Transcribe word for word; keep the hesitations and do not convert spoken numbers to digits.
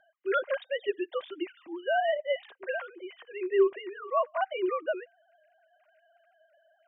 Un'altra specie piuttosto diffusa è S. grandis, rinvenuta in Europa e in Nord America.